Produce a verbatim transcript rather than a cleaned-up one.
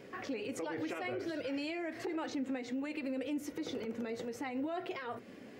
Exactly. It's like we're shadows. saying to them, in the era of too much information, we're giving them insufficient information. We're saying, work it out.